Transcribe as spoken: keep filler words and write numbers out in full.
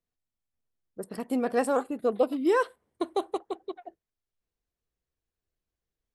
بس خدتي المكنسة ورحتي تنضفي بيها؟